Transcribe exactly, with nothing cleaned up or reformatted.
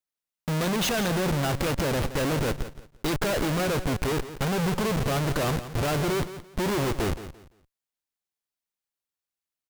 मनीषानगर नाक्याच्या रस्त्यालगत एका इमारतीचे अनधिकृत बांधकाम राजरोस सुरू होते.